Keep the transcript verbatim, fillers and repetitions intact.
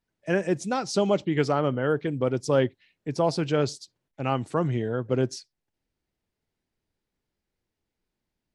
and it's not so much because I'm American, but it's like, it's also just, and I'm from here, but it's,